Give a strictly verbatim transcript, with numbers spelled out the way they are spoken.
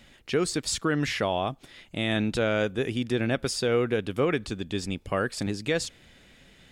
Joseph Scrimshaw, and uh, the, he did an episode uh, devoted to the Disney parks, and his guest